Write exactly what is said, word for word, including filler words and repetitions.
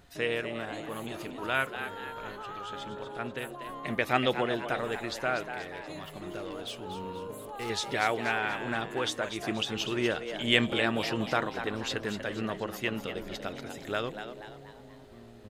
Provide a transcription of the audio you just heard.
Hacer una economía circular, que para nosotros es importante, empezando por el tarro de cristal, que como has comentado es, un, es ya una, una apuesta que hicimos en su día y empleamos un tarro que tiene un setenta y uno por ciento de cristal reciclado.